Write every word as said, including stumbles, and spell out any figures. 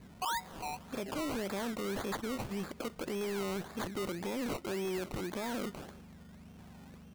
Я тоже радуюсь, если это именно Сбербанк, он меня пугает.